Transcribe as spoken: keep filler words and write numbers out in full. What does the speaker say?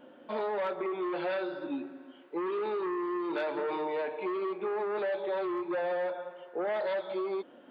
وبالهزل إنهم يكيدون كيدا وأكيد